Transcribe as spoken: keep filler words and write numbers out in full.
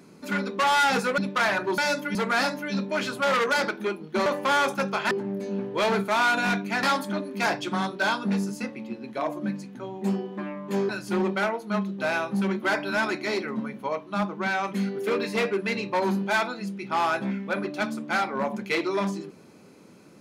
Through the briars and the brambles, ran through, ran through the bushes where a rabbit couldn't go fast at the hand. Well, we found our cannons couldn't catch him on down the Mississippi to the Gulf of Mexico. So the barrels melted down, so we grabbed an alligator and we fought another round. We filled his head with mini balls and powdered his behind. When we touched the powder off, the gator lost his